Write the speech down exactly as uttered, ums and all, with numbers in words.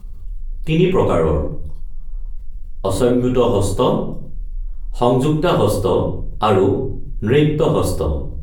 তিনি প্ৰকাৰৰ: অসম্যুত হস্ত, সংযুক্তা হস্ত আৰু নৃত্য হস্ত।